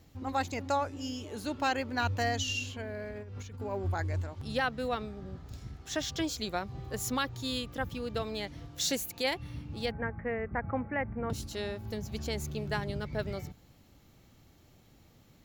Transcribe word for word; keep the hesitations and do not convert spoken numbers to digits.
No właśnie to i zupa rybna też yy, przykuła uwagę trochę. Ja byłam przeszczęśliwa. Smaki trafiły do mnie wszystkie, jednak ta kompletność w tym zwycięskim daniu na pewno